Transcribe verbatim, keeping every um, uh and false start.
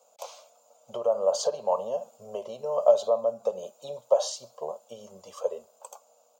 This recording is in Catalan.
Durant la cerimònia, Merino es va mantenir impassible i indiferent.